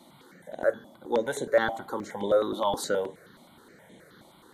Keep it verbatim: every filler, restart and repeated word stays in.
Uh, well, this adapter comes from Lowe's also.